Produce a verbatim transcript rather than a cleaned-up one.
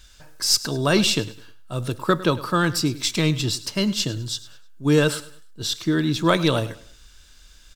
escalation of the cryptocurrency exchange's tensions with the securities regulator.